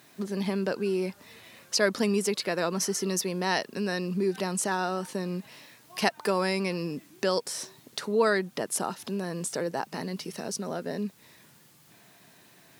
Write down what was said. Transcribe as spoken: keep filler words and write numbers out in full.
wasn't him, but we started playing music together almost as soon as we met, and then moved down south and kept going and built toward Dead Soft, and then started that band in two thousand eleven.